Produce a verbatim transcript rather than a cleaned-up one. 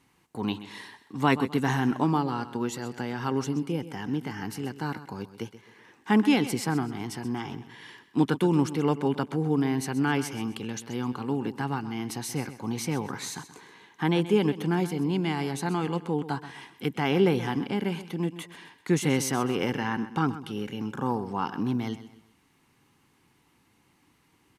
Kuni vaikutti vähän omalaatuiselta ja halusin tietää, mitä hän sillä tarkoitti. Hän kielsi sanoneensa näin, mutta tunnusti lopulta puhuneensa naishenkilöstä, jonka luuli tavanneensa serkkuni seurassa. Hän ei tiennyt naisen nimeä ja sanoi lopulta, että ellei hän erehtynyt, kyseessä oli erään pankkiirin rouva nimeltä